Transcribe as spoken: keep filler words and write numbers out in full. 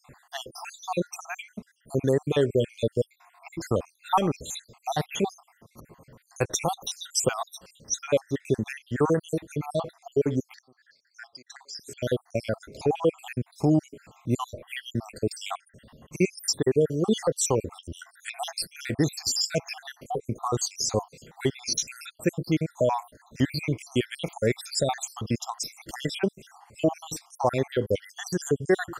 and then they read the Congress action attach themselves so that you can urinate them out or you can pour it and food your yourself instead of reabsorbing. This is such an important process. So when you start thinking of using T M A for exercise for detoxification, always find your body. This is a very